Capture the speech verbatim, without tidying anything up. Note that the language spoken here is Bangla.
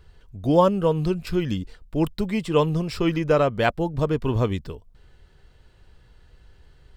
গোয়ান রন্ধনশৈলী পর্তুগিজ রন্ধনশৈলী দ্বারা ব্যাপকভাবে প্রভাবিত।